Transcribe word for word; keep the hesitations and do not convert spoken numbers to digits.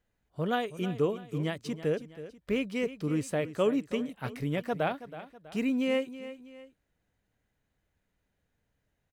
ᱦᱚᱞᱟ ᱤᱧ ᱫᱚ ᱤᱧᱟᱹᱜ ᱪᱤᱛᱟᱹᱨ ᱯᱮ ᱜᱮᱞ ᱛᱩᱨᱩᱭ ᱥᱟᱭ ᱠᱟᱹᱣᱰᱤ ᱛᱮᱧ ᱟᱹᱠᱷᱨᱤᱧ ᱟᱠᱟᱫᱟ ᱾ ᱠᱤᱨᱤᱧᱤᱭᱟᱹ